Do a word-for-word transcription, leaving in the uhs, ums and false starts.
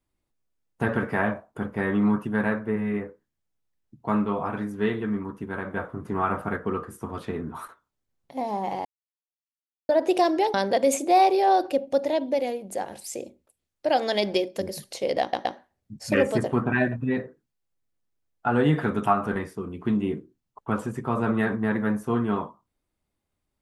Sai perché? Perché mi motiverebbe, quando al risveglio, mi motiverebbe a continuare a fare quello che sto facendo. Eh, allora ti cambio domanda, desiderio che potrebbe realizzarsi, però non è detto che succeda, Beh, solo se potrebbe. potrebbe... Allora, io credo tanto nei sogni, quindi qualsiasi cosa mi, mi arriva in sogno